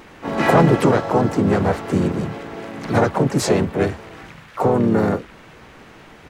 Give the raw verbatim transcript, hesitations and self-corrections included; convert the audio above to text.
Quando tu racconti Mia Martini, la racconti sempre con